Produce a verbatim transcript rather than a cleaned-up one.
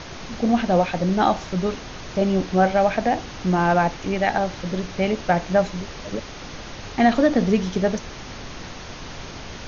تكون واحده واحده، ان انا اقف في دور تاني مره واحده، مع بعد كده اقف في الدور التالت، بعد كده في الدور الرابع. انا هاخدها تدريجي كده بس.